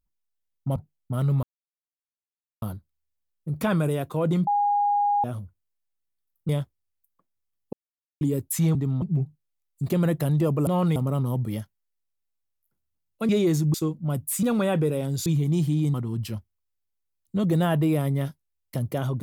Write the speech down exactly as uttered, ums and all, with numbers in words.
ma anụmanụ. Nke a mere ya ka ọ dị mkpa ahụ ya ya tie ndị mkpu nke mere ka ndị ọbụla n'ọnụ ya mara na ọ bụ ya. Onye ya ezigbo so ma tinye nwa ya bịara ya nso ihe n'ihi iyi mmadụ ụjọ. N'oge na-adịghị anya ka nke ahụ